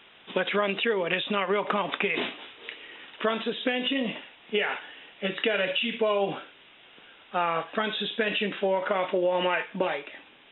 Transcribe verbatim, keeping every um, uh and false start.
Let's run through it. It's not real complicated. Front suspension, yeah, it's got a cheapo uh, front suspension fork off a Walmart bike.